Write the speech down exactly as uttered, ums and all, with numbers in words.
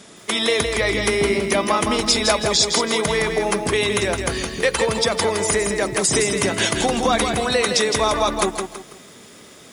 Ilevya ilenga mamichila bushikuni webu mpenda ekonja konsenda kusenda kumbali kulenje baba kuku